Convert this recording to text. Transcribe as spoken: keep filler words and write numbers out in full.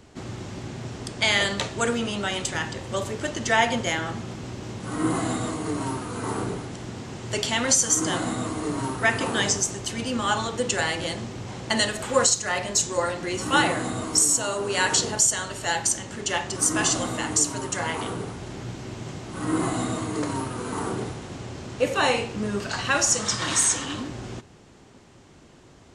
And what do we mean by interactive? Well, if we put the dragon down, the camera system recognizes the three D model of the dragon, and then of course dragons roar and breathe fire. So we actually have sound effects and projected special effects for the dragon. If I move a house into my scene,